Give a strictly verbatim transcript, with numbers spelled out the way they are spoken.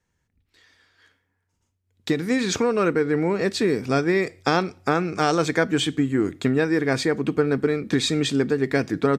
Κερδίζεις χρόνο, ρε παιδί μου, έτσι. Δηλαδή, αν, αν άλλαζε κάποιο σι πι γιου και μια διεργασία που του παίρνε πριν τρία και μισό λεπτά και κάτι, τώρα